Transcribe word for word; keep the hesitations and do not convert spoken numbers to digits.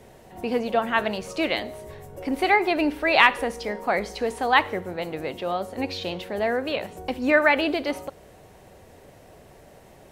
because you don't have any students, consider giving free access to your course to a select group of individuals in exchange for their reviews. If you're ready to display